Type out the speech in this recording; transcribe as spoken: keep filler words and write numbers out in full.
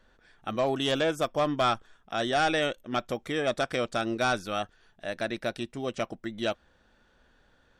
ambao ulieleza kwamba uh, yale matokeo yatakayotangazwa uh, katika kituo cha kupigia